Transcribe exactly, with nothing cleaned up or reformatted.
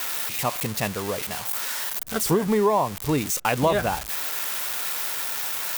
Cup contender right now. That's Prove fair. me wrong, please. I'd love yeah. that.